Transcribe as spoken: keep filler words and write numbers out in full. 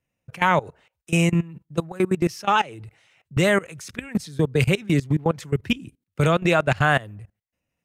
out in the way we decide their experiences or behaviors we want to repeat. But on the other hand,